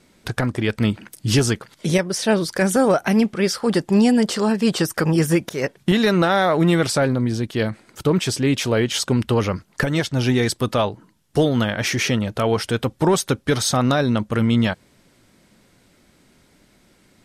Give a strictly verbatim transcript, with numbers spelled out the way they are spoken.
это конкретный язык. Я бы сразу сказала, они происходят не на человеческом языке. Или на универсальном языке, в том числе и человеческом тоже. Конечно же, я испытал полное ощущение того, что это просто персонально про меня.